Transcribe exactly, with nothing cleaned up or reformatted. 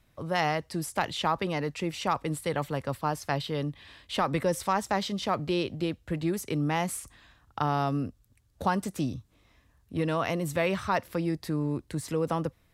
there to start shopping at a thrift shop instead of like a fast fashion shop, because fast fashion shop, they, they produce in mass um, quantity, you know, and it's very hard for you to, to slow down the